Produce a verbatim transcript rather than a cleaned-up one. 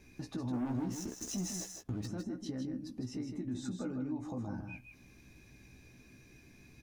Restaurant Maurice, six rue Saint-Étienne, spécialité de soupe à l'oignon au fromage.